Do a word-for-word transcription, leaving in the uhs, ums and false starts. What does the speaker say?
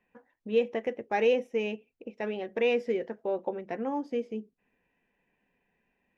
vi esta, ¿qué te parece? Está bien el precio, yo te puedo comentar, no, sí, sí.